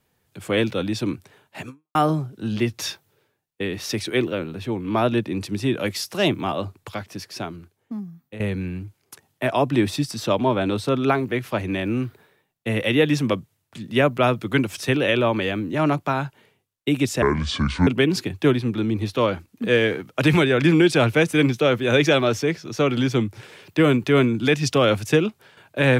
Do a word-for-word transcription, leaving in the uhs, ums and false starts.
forældre ligesom have meget lidt øh, seksuel relation, meget lidt intimitet og ekstremt meget praktisk sammen. Mm. Øhm, at opleve sidste sommer at være noget så langt væk fra hinanden, øh, at jeg ligesom var, jeg var bare begyndt at fortælle alle om, at jamen, jeg var nok bare ikke et særligt seksuelt menneske. Det var ligesom blevet min historie. Mm. Øh, og det måtte jeg jo ligesom nødt til at holde fast i den historie, for jeg havde ikke særlig meget sex, og så var det ligesom, det var en, det var en let historie at fortælle. Øh,